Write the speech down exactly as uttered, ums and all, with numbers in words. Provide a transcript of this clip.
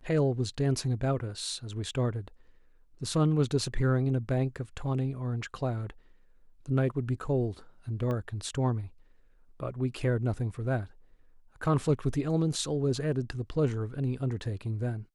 Hail was dancing about us as we started. The sun was disappearing in a bank of tawny orange cloud. The night would be cold and dark and stormy, but we cared nothing for that. A conflict with the elements always added to the pleasure of any undertaking then.